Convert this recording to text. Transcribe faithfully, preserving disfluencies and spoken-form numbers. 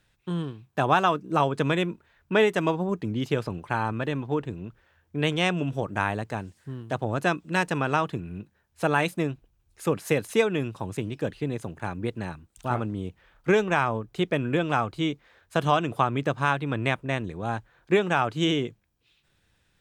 อืมแต่ว่าเราเราจะไม่ได้ไม่ได้จะมาพูดถึง detail สงครามไม่ได้มาพูดถึงในแง่มุมโหดร้ายแล้วกันแต่ผมว่าจะน่าจะมาเล่าถึงสไลซ์นึงส่วนเศษเสี้ยวนึงของสิ่งที่เกิดขึ้นในสงครามเวียดนามว่ามันมีเรื่องราวที่เป็นเรื่องราวที่สะท้อนถึงความมิตรภาพที่มันแนบแน่นหรือว่าเรื่องราวที่